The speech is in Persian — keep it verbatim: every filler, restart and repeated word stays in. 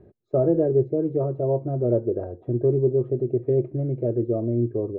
ساره در بسیاری جاها جواب ندارد بدهد، چون طوری بزرگ شده که فکر نمی‌کرده جامعه اینطور